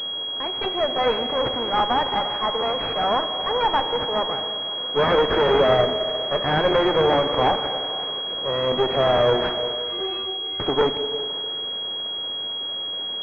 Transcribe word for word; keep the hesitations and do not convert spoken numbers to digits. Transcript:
I think you're very interesting robot at Hardware Show. Tell me about this robot. Well, it's a, uh, an animated alarm clock, and it has the wake